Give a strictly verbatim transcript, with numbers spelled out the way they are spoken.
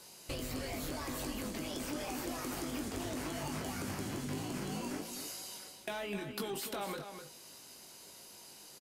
I ain't a ghost, I'm a